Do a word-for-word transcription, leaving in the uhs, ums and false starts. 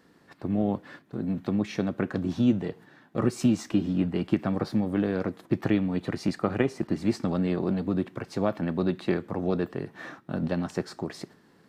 Тому, тому що, наприклад, гіди, російські гіди, які там розмовляють, підтримують російську агресію, то, звісно, вони не будуть працювати, не будуть проводити для нас екскурсії.